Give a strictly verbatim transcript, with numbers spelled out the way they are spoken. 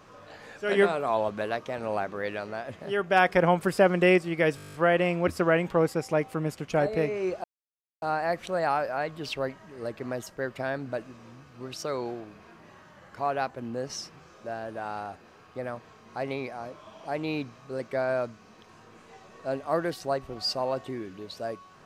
So you're, not all of it. I can't elaborate on that. You're back at home for seven days. Are you guys writing? What's the writing process like for Mister Chai Pig? Uh, actually, I, I just write like in my spare time, but we're so caught up in this that, uh, you know, I need, I, I need like a, an artist's life of solitude. It's like